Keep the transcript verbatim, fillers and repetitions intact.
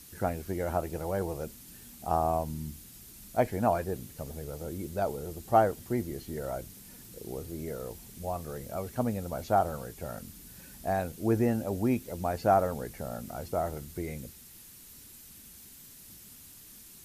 trying to figure out how to get away with it. Um, actually, no, I didn't come to think about that. That was the prior, previous year. I, it was a year of wandering. I was coming into my Saturn return, and within a week of my Saturn return, I started being